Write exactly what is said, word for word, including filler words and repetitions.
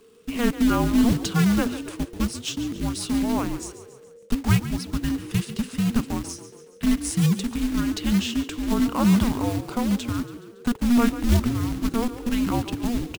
We had now no time left for questioning or surmise. The brig was within fifty feet of us, and it seemed to be her intention to run under our counter that we might board her without putting out a boat.